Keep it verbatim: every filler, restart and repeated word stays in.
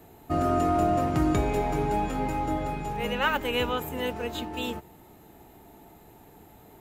Vedevate che fossi nel precipizio.